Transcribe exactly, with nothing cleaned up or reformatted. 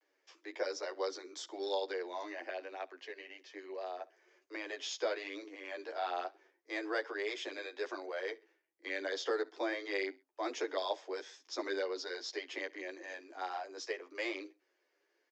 because I wasn't in school all day long. I had an opportunity to uh, manage studying and uh, and recreation in a different way. And I started playing a bunch of golf with somebody that was a state champion in uh, in the state of Maine.